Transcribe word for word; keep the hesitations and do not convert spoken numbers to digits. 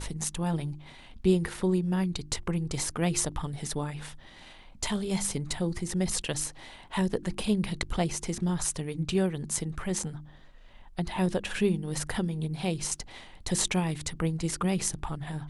Fin's dwelling, being fully minded to bring disgrace upon his wife, Taliesin told his mistress how that the king had placed his master in durance in prison, and how that Hrun was coming in haste to strive to bring disgrace upon her.